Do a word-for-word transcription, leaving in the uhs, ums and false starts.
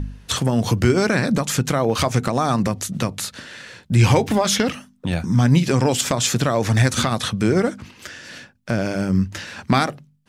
gewoon gebeuren. Hè? Dat vertrouwen gaf ik al aan. Dat, dat, die hoop was er. Ja. Maar niet een rotsvast vertrouwen van het gaat gebeuren. Um, maar